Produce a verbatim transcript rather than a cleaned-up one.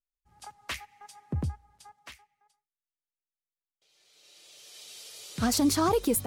عشان شعرك يست